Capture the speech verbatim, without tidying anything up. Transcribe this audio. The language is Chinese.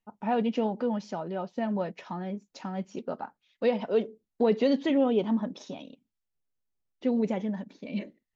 还有那种各种小料，虽然我尝了尝了几个吧，我也我我觉得最重要一点，他们很便宜，这个物价真的很便宜。